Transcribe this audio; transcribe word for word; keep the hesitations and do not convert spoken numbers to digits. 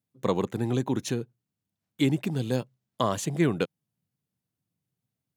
പ്രവർത്തനങ്ങളെക്കുറിച്ച് എനിക്ക് നല്ല ആശങ്കയുണ്ട്.